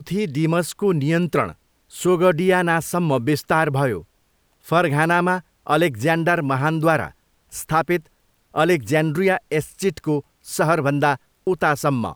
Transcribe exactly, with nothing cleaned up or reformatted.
युथिडिमसको नियन्त्रण सोगडियानासम्म विस्तार भयो, फरघानामा अलेक्ज्यान्डर महान्द्वारा स्थापित अलेक्ज्यान्ड्रिया एस्चिटको सहरभन्दा उतासम्म।